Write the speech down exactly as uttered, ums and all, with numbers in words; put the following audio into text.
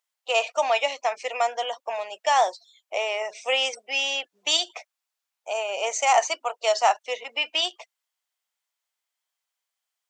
que es como ellos están firmando los comunicados. Eh, Frisbee Big, eh, ese así, porque, o sea, Frisbee Big